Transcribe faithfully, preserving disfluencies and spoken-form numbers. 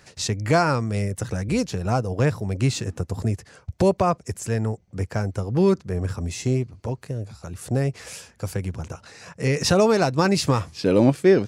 שגם צריך להגיד שאלעד עורך ומגיש את התוכנית פופ-אפ אצלנו בכאן תרבות, בימי חמישי, בבוקר, ככה לפני, קפה גיברלטר. שלום אלעד, מה נשמע? שלום אופיר,